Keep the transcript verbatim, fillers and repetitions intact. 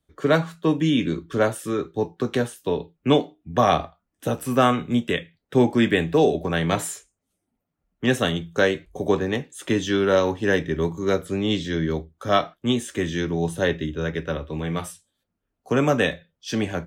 クラフトビールプラスポッドキャストのバー雑談にてトークイベントを行います。皆さん一回ここでね、スケジューラーを開いてろくがつにじゅうよっかにスケジュールを押さえていただけたらと思います。これまで趣味発